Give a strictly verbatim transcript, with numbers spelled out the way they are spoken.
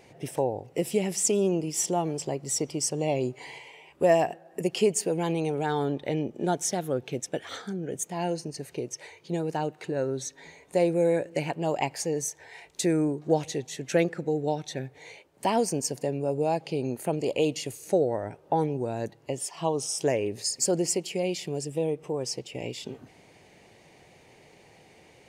before. If you have seen these slums like the Cité Soleil, where the kids were running around, and not several kids, but hundreds, thousands of kids, you know, without clothes. They were, they had no access to water, to drinkable water. Thousands of them were working from the age of four onward as house slaves. So the situation was a very poor situation.